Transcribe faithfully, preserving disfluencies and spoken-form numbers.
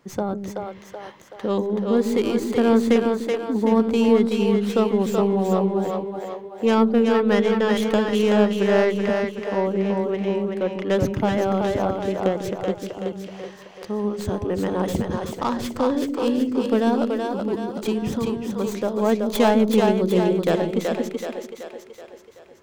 साथ साथ तो बस इस तरह से बहुत ही अजीब सा मौसम हुआ हुआ है। यहाँ पे मैं मैंने नाश्ता किया, ब्रेड और मैंने कटलेस खाया और साथ में कैचअप, तो साथ में मैं नाश्ता। आजकल एक बड़ा अजीब सा मसला हुआ, चाय पीने को नहीं जा रहा किसी